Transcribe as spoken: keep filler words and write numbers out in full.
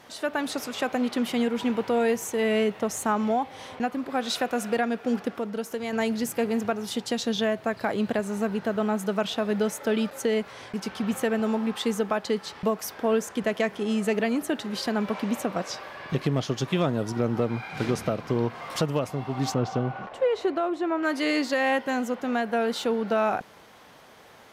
Świata Mistrzostw Świata niczym się nie różni, bo to jest y, to samo. Na tym Pucharze Świata zbieramy punkty pod rozstawienie na igrzyskach, więc bardzo się cieszę, że taka impreza zawita do nas, do Warszawy, do stolicy, gdzie kibice będą mogli przyjść zobaczyć boks polski, tak jak i za granicą oczywiście nam pokibicować. Jakie masz oczekiwania względem tego startu przed własną publicznością? Czuję się dobrze, mam nadzieję, że ten złoty medal się uda.